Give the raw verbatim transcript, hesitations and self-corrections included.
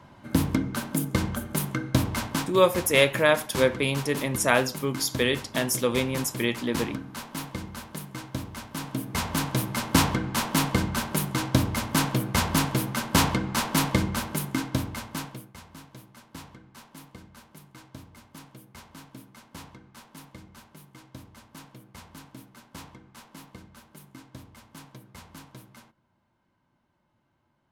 Two of its aircraft were painted in Salzburg Spirit and Slovenian Spirit livery.